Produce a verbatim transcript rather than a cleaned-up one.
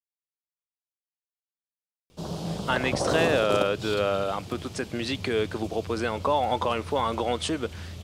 Un extrait euh, de euh, un peu toute cette musique que, que vous proposez encore, encore une fois un grand tube